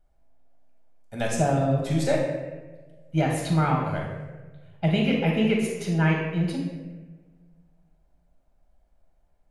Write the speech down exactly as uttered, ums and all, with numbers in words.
And that's so, Tuesday? Yes, tomorrow. Okay. I think it, I think it's tonight into